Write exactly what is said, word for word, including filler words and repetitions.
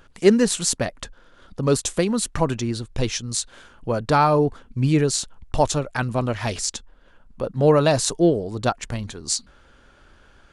In this respect, the most famous prodigies of patience were Douw, Mieris, Potter, and Van der Heist, but more or less all the Dutch painters.